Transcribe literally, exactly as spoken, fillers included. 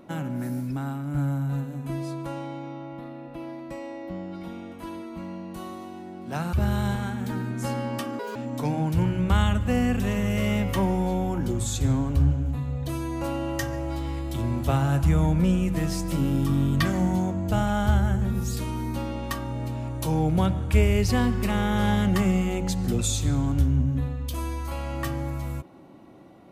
más. La paz con un mar de revolución invadió mi destino. Paz como aquella gran explosión